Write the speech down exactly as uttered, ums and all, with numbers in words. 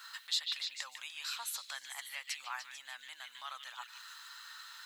بشكل دوري، خاصة التي يعانين من المرض العقلي.